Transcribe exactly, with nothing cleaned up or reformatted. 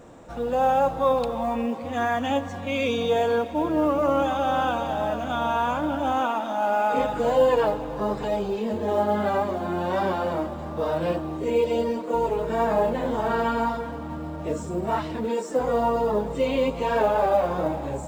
أخلاقهم كانت هي القرآن. اقرأ أخينا ورتل القرآن، اسمح بصوتك